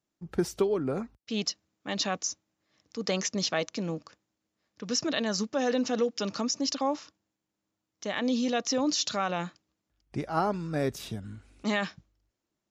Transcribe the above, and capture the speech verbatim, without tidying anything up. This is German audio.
Pistole? Pete, mein Schatz, du denkst nicht weit genug. Du bist mit einer Superheldin verlobt und kommst nicht drauf? Der Annihilationsstrahler. Die armen Mädchen. Ja.